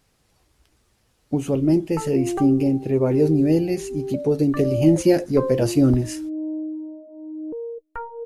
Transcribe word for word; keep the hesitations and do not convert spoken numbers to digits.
Usualmente se distingue entre varios niveles y tipos de inteligencia y operaciones.